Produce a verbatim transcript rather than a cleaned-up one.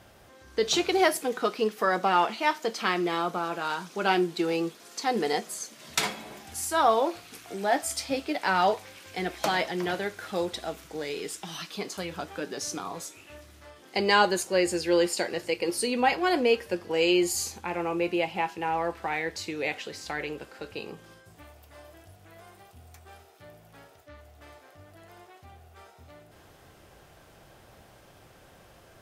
The chicken has been cooking for about half the time now, about uh, what I'm doing, ten minutes. So let's take it out and apply another coat of glaze. Oh, I can't tell you how good this smells. And now this glaze is really starting to thicken. So you might want to make the glaze, I don't know, maybe a half an hour prior to actually starting the cooking.